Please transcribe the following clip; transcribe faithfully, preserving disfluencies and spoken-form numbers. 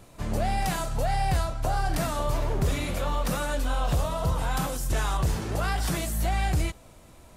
Way up, way up, oh no, we gon' burn the whole house down. Watch me stand here.